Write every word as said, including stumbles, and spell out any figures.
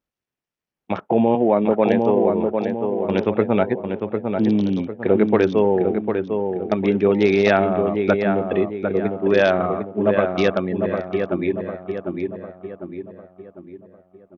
más cómodo jugando con esos, jugando con esos, con esos personajes, con esos personajes, y creo que por eso, creo que por eso también yo llegué a Platino tres, creo que estuve a una partida también, una partida también, una partida también, una partida también, una partida también.